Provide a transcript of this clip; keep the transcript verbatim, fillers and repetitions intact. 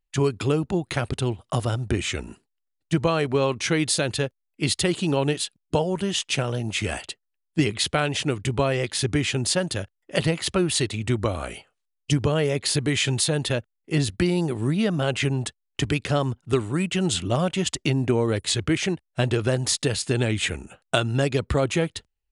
to a global capital of ambition. Dubai World Trade Center is taking on its boldest challenge yet, the expansion of Dubai Exhibition Center at Expo City Dubai. Dubai Exhibition Center is being reimagined to become the region's largest indoor exhibition and events destination, a mega project